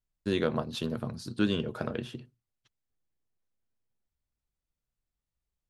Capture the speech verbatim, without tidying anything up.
是一个蛮新的方式，最近有看到一些。